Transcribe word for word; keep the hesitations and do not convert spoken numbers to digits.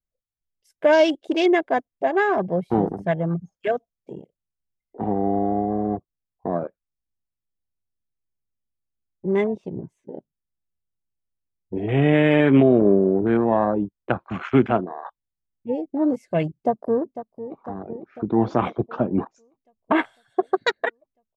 使い切れなかったら没収うんうん。されますよっていう。ああ、はい。何します？ええ、もう俺は一択だな。え、何ですか？一択？はい。不動産を買います。